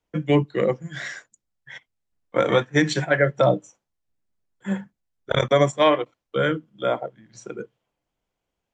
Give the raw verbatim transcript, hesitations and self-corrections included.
بوك بقى. ما ما تهنش حاجة بتاعتي. ده أنا ده أنا صارف، فاهم؟ لا يا حبيبي، سلام.